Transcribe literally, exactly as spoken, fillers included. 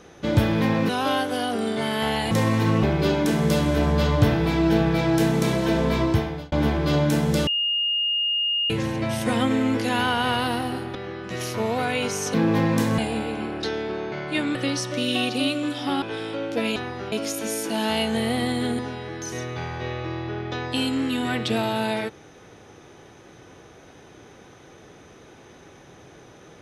From God, before you say your mother's beating heart breaks the silence in your dark.